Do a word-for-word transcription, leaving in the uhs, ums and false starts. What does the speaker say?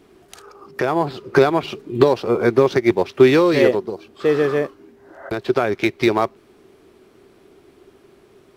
Quedamos, quedamos dos, eh, dos equipos, tú y yo sí. y otros dos. Sí, sí, sí. Me ha chutado el kit, tío, me ha